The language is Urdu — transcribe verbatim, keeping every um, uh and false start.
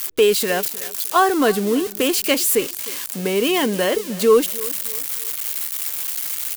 پیش رفت اور مجموعی پیشکش سے میرے اندر جوش